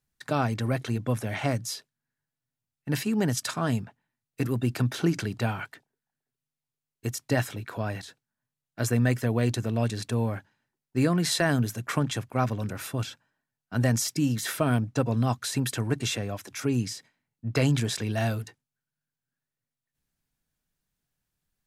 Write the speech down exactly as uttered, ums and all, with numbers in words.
sky directly above their heads. In a few minutes' time, it will be completely dark. It's deathly quiet. As they make their way to the lodge's door, the only sound is the crunch of gravel underfoot, and then Steve's firm double knock seems to ricochet off the trees, dangerously loud.